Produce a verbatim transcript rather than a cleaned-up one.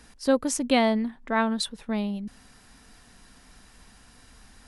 Soak us again, drown us with rain.